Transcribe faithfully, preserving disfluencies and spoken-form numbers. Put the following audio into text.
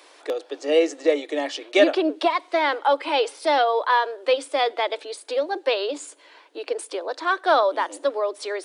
goes, but today's the day you can actually get you them. You can get them. Okay, so um, they said that if you steal a base, you can steal a taco. Mm-hmm. That's the World Series